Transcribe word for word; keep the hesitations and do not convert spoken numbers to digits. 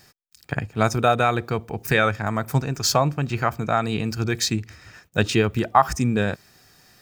Kijk, laten we daar dadelijk op, op verder gaan. Maar ik vond het interessant, want je gaf net aan in je introductie dat je op je achttiende